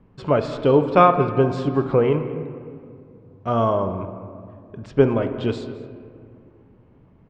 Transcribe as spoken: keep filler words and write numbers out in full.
my stovetop has been super clean. Um, it's been like just